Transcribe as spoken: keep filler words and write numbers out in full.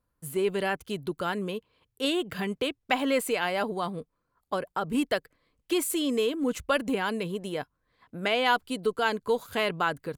زیورات کی دکان میں ایک گھنٹے پہلے سے آیا ہوا ہوں اور ابھی تک کسی نے مجھ پر دھیان نہیں دیا۔ میں آپ کی دکان کو خیر باد کرتا ہوں۔